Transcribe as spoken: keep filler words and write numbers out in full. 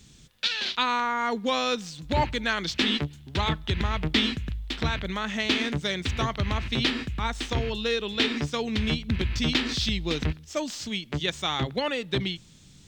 I was walking down the street, rocking my beat, clapping my hands and stomping my feet. I saw a little lady so neat and petite. She was so sweet, yes, I wanted to meet.